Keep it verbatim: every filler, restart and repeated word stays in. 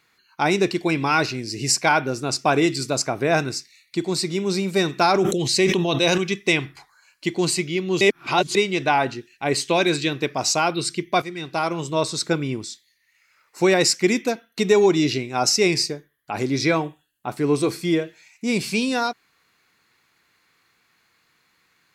Ainda que com imagens riscadas nas paredes das cavernas, que conseguimos inventar o conceito moderno de tempo, que conseguimos ter eternidade a histórias de antepassados que pavimentaram os nossos caminhos. Foi a escrita que deu origem à ciência, à religião, à filosofia e, enfim, a